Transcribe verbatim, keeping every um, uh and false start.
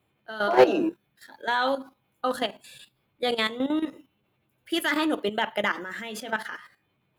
เออเฮ้ยแล้วโอเคอย่างงั้นพี่จะให้หนูเป็นแบบกระดาษมาให้ใช่ปะคะ